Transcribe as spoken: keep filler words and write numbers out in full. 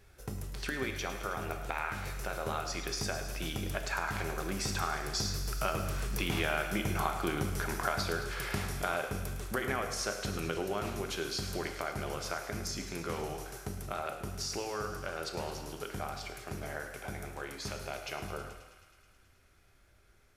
Three-way jumper on the back that allows you to set the attack and release times of the uh, Mutant Hot Glue compressor. Uh, right now it's set to the middle one, which is forty-five milliseconds. You can go uh, slower as well as a little bit faster from there, depending on where you set that jumper.